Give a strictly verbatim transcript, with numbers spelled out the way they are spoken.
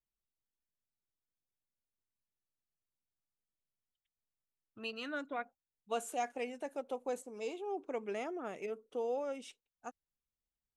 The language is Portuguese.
Menina, tu ac- você acredita que eu tô com esse mesmo problema? Eu tô.